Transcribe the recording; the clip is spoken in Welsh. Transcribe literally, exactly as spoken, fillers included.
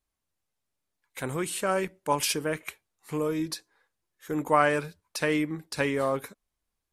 Canhwyllau Bolsiefic, Llwyd, Llwyn Gwair, Teim, Taeog.